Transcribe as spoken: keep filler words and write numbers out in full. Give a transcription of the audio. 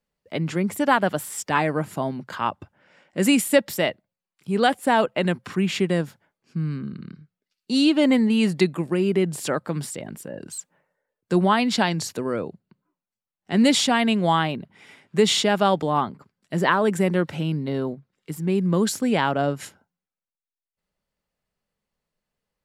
and drinks it out of a styrofoam cup. As he sips it, he lets out an appreciative hmm. Even in these degraded circumstances, the wine shines through. And this shining wine, this Cheval Blanc, as Alexander Payne knew, is made mostly out of